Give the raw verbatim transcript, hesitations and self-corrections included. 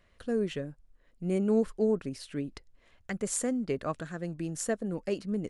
closure near North Audley Street and descended after having been seven or eight minutes